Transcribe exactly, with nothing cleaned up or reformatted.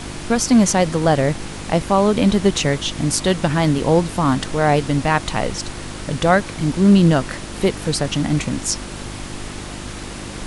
Thrusting aside the letter, I followed into the church and stood behind the old font where I had been baptized, a dark and gloomy nook fit for such an entrance.